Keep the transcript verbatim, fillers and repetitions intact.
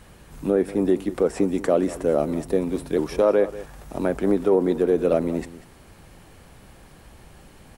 Noi, fiind de echipă sindicalistă a Ministerului Industriei Ușoare, am mai primit două mii de lei de la Minister.